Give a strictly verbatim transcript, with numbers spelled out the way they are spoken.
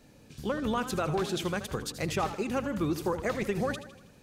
Learn lots about horses from experts and shop eight hundred booths for everything horse.